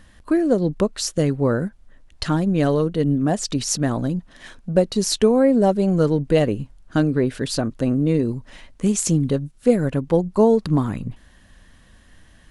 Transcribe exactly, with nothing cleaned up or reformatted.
Queer little books they were, time-yellowed and musty-smelling, but to story-loving little Betty, hungry for something new, they seemed a veritable gold mine.